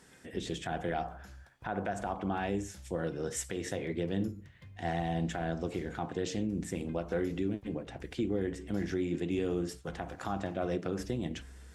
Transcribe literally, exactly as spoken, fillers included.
It's just trying to figure out how to best optimize for the space that you're given and trying to look at your competition and seeing what they're doing, what type of keywords, imagery, videos, what type of content are they posting, and